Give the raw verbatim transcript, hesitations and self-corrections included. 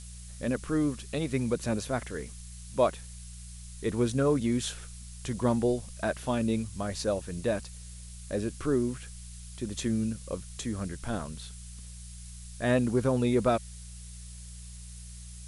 and it proved anything but satisfactory. But it was no use to grumble at finding myself in debt, as it proved to the tune of two hundred pounds, and with only about